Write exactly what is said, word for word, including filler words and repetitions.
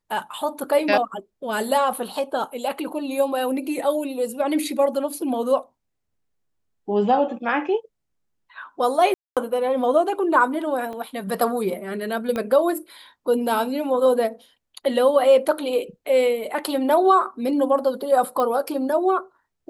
احط قايمه وأعل- واعلقها في الحيطه الاكل كل يوم، او نيجي اول الاسبوع نمشي برضه نفس الموضوع. وظبطت معاكي؟ والله ده يعني الموضوع ده كنا عاملينه وإح- واحنا في بتوية، يعني انا قبل ما اتجوز كنا عاملين الموضوع ده، اللي هو ايه، بتاكلي إيه، اكل منوع منه برضه، بتقولي افكار واكل منوع،